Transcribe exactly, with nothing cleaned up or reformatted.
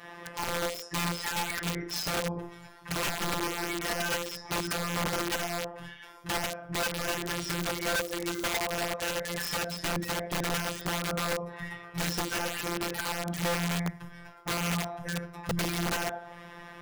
This is actually the time for me.